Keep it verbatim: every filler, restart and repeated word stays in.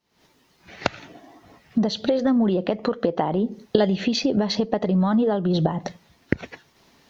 Després de morir aquest propietari, l'edifici va ser patrimoni del bisbat.